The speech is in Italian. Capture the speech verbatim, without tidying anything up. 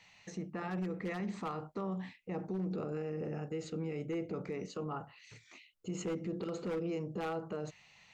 universitario che hai fatto e appunto eh, adesso mi hai detto che insomma ti sei piuttosto orientata